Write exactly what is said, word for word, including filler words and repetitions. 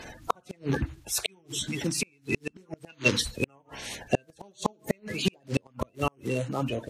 cutting skills. You can see in the big resemblance, you know. Uh, this whole salt thing, he added it on, but you know, yeah, no, I'm joking.